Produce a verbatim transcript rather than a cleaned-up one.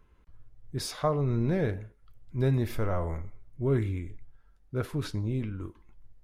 Isḥaṛen-nni nnan i Ferɛun: Wagi, d afus n Yillu.